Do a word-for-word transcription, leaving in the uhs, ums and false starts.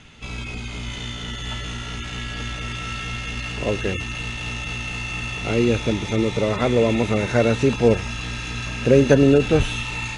Ok, ahí ya está empezando a trabajar. Lo vamos a dejar así por treinta minutos.